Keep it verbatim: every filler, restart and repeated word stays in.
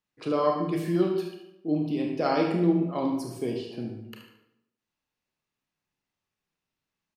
Klagen geführt, um die Enteignung anzufechten.